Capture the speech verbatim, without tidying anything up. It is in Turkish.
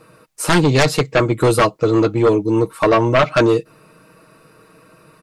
Sanki gerçekten bir göz altlarında bir yorgunluk falan var. Hani